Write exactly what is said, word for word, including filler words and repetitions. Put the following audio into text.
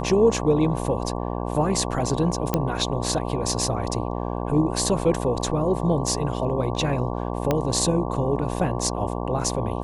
George William Foote, Vice President of the National Secular Society, who suffered for twelve months in Holloway Jail for the so-called offence of blasphemy.